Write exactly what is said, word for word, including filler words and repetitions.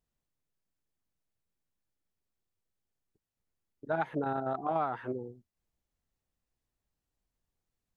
لا احنا اه احنا